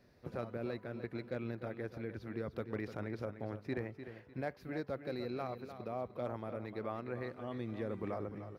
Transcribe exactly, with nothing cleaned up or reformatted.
साथ bell icon पे click कर लें ताकि ऐसे लेटेस्ट वीडियो आप तक बड़ी आसानी के साथ पहुंचती रहे। नेक्स्ट वीडियो तक के लिए अल्लाह हाफिज़, खुदा आपका हमारा निगहबान रहे। आमीन या रब्बुल आलमीन।